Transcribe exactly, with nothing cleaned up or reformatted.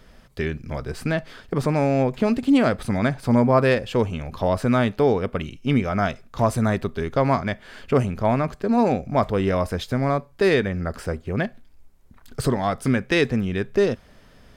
っていうのはですね、やっぱその基本的にはやっぱそのね、その場で商品を買わせないとやっぱり意味がない、買わせないとというか、まあね、商品買わなくてもまあ問い合わせしてもらって連絡先をね、その集めて手に入れて、